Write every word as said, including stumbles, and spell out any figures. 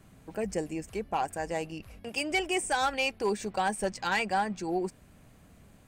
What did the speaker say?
होकर जल्दी उसके पास आ जाएगी। किंजल के सामने तोशु का सच आएगा जो